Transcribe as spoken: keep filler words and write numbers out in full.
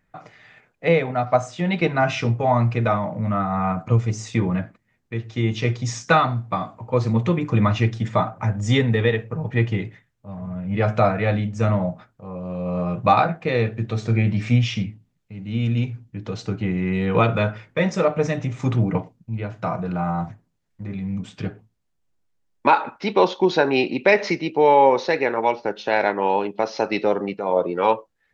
È una passione che nasce un po' anche da una professione, perché c'è chi stampa cose molto piccole, ma c'è chi fa aziende vere e proprie che eh, in realtà realizzano eh, barche piuttosto che edifici edili, piuttosto che, guarda, penso rappresenti il futuro in realtà della- dell'industria. Ma tipo, scusami, i pezzi tipo, sai che una volta c'erano in passato i tornitori, no?